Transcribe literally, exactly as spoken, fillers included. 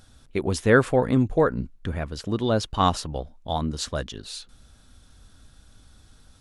It was therefore important to have as little as possible on the sledges.